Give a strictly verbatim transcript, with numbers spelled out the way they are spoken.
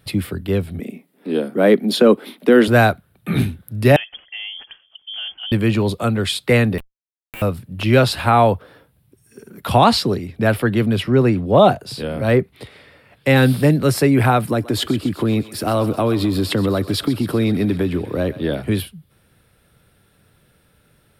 to forgive me. Yeah. Right? And so there's that debt individuals understanding of just how costly that forgiveness really was, yeah. right? And then let's say you have like the squeaky clean, I always use this term, but like the squeaky clean individual, right? Yeah. Who's